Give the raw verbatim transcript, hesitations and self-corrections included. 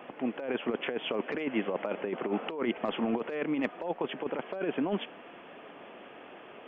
puntare sull'accesso al credito da parte dei produttori, ma sul lungo termine poco si potrà fare se non si